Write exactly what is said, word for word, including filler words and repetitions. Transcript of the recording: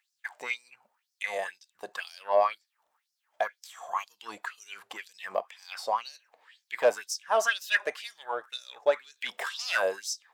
acting and the dialogue, I probably could have given him a pass on it. Because it's, how does that affect the camera work, though? Like, because